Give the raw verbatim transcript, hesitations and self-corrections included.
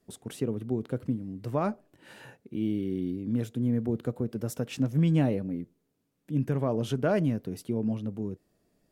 курсировать будет как минимум два, и между ними будет какой-то достаточно вменяемый интервал ожидания, то есть его можно будет